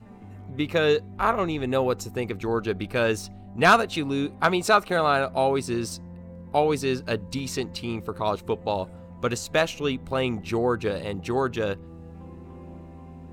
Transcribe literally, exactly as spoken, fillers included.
because I don't even know what to think of Georgia, because now that you lose, I mean, South Carolina always is, always is a decent team for college football, but especially playing Georgia, and Georgia